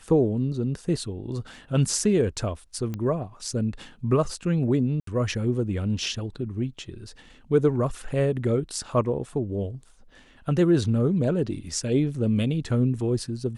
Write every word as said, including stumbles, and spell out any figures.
thorns and thistles, and sere tufts of grass, and blustering winds rush over the unsheltered reaches, where the rough-haired goats huddle for warmth, and there is no melody save the many-toned voices of